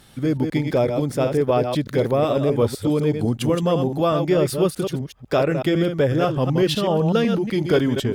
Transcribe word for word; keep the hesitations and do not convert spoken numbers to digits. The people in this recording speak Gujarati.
રેલવે બુકિંગ કારકુન સાથે વાતચીત કરવા અને વસ્તુઓને ગૂંચવણમાં મૂકવા અંગે અસ્વસ્થ છું, કારણ કે મેં પહેલાં હંમેશાં ઓનલાઈન બુકિંગ કર્યું છે.